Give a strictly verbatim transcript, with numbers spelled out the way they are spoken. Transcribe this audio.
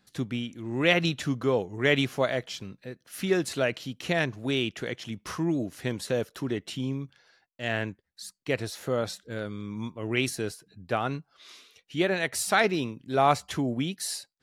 to be ready to go, ready for action. It feels like he can't wait to actually prove himself to the team and get his first um, races done. He had an exciting last two weeks.